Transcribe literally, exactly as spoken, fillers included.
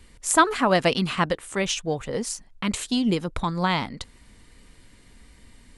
Some, however, inhabit fresh waters, and few live upon land.